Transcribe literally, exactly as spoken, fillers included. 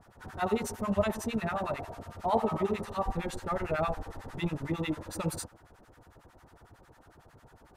at least from what I've seen now, like, all the really top players started out being really some